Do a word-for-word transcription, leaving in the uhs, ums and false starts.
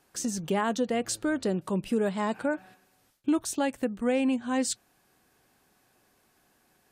is gadget expert and computer hacker, looks like the brainy high school